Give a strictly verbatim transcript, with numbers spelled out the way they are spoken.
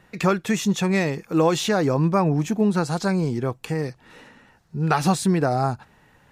결투 신청에 러시아 연방우주공사 사장이 이렇게 나섰습니다.